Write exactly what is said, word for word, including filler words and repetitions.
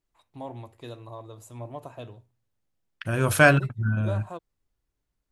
هتمرمط كده النهارده، بس مرمطه حلوه. ايوه بس فعلا. هديك بقى